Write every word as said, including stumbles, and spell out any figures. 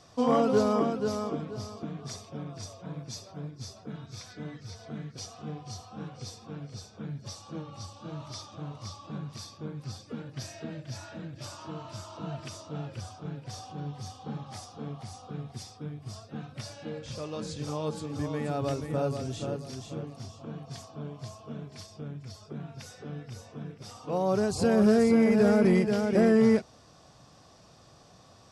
انشالله سینه هاتون بیمه ابوالفضل بشه. وارث حیدری ای